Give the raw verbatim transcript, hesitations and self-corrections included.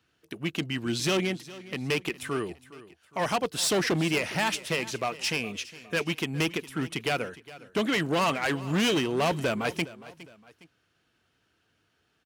that we can be resilient and make it through? Or how about the social media hashtags about change that we can make it through together? Don't get me wrong, I really love them. I think